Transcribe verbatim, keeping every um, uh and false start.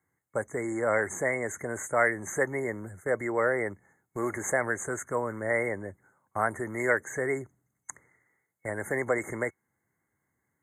but they are saying it's going to start in Sydney in February and move to San Francisco in May and then on to New York City. And if anybody can make